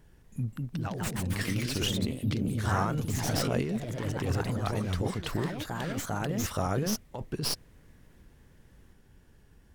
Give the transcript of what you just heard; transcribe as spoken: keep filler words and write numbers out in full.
laufenden Krieg zwischen dem Iran und Israel, der seit einer Woche tobt. Frage, Frage, ob es